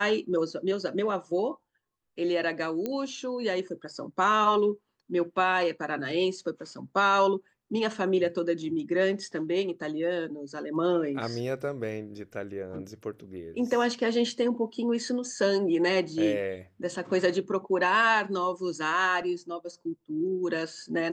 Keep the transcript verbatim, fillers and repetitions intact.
meus, meus, meu avô, ele era gaúcho, e aí foi para São Paulo. Meu pai é paranaense, foi para São Paulo. Minha família toda de imigrantes também, italianos, alemães. A minha também, de italianos e portugueses. Então, acho que a gente tem um pouquinho isso no sangue, né? De, é. Dessa coisa de procurar novos ares, novas culturas, né?